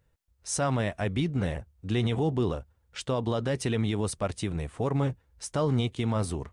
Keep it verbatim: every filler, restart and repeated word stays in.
Самое обидное для него было, что обладателем его спортивной формы стал некий Мазур.